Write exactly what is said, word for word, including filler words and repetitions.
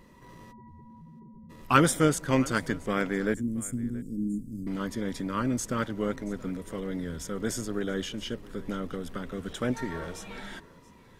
I was first contacted by the Olivia Center in nineteen eighty-nine and started working with them the following year. So this is a relationship that now goes back over twenty years.